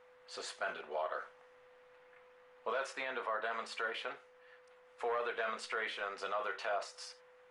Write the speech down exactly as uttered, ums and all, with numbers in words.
suspended water. Well, that's the end of our demonstration. For other demonstrations and other tests,